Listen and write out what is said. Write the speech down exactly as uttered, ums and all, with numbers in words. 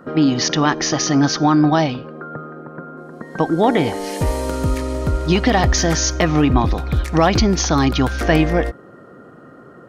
be used to accessing us one way. But what if you could access every model right inside your favorite